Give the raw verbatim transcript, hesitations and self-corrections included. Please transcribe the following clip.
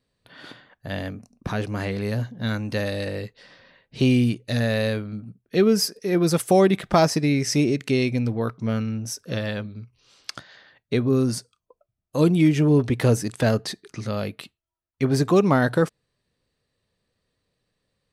um, Taj Mahalia, and uh, he um, it was it was a forty capacity seated gig in the Workman's. Um, it was unusual because it felt like it was a good marker